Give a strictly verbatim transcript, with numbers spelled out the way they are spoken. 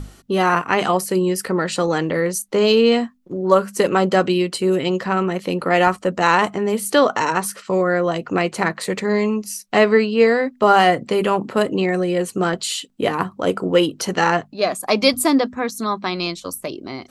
Yeah, I also use commercial lenders. They looked at my W two income, I think, right off the bat, and they still ask for like my tax returns every year, but they don't put nearly as much, yeah, like weight to that. Yes, I did send a personal financial statement.